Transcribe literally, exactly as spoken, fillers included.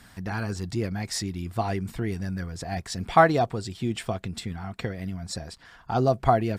That as a D M X C D, Volume three, and then there was X. And Party Up was a huge fucking tune. I don't care what anyone says. I love Party Up.